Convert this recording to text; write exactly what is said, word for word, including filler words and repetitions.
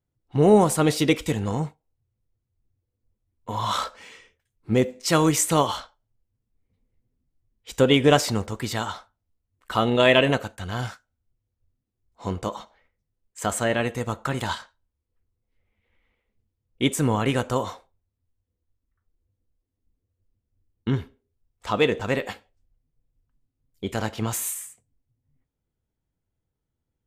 もう朝飯できてるの？ああ、めっちゃ美味しそう。一人暮らしの時じゃ考えられなかったな。ほんと、支えられてばっかりだ。いつもありがとう。うん、食べる食べる。いただきます。